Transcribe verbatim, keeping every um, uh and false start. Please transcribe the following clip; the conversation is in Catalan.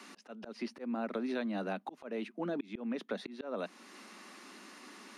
L'estat del sistema redissenyada que ofereix una visió més precisa de la